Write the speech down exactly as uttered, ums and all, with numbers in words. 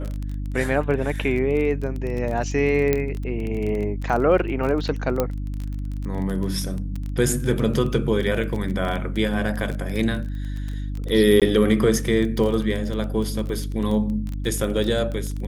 Primera persona que vive donde hace eh, calor y no le gusta el calor. No me gusta. Pues de pronto te podría recomendar viajar a Cartagena. Eh, lo único es que todos los viajes a la costa, pues uno estando allá, pues